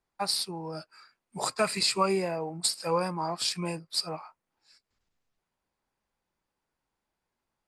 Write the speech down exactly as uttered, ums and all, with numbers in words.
حاسه مختفي شوية ومستواه معرفش ماله بصراحة.